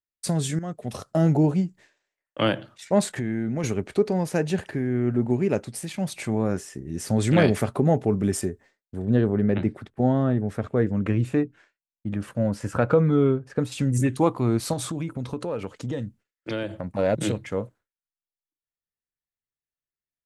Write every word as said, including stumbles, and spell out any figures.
cent humains contre un gorille. Ouais. Je pense que moi, j'aurais plutôt tendance à dire que le gorille a toutes ses chances, tu vois. C'est cent humains, ils vont Ouais. faire comment pour le blesser? Ils vont venir, ils vont lui mettre des coups de poing, ils vont faire quoi? Ils vont le griffer. Ils le feront. Ce sera comme, euh, c'est comme si tu me disais, toi, que cent souris contre toi, genre qui gagne. Ouais. Ça me paraît absurde, Mm. tu vois.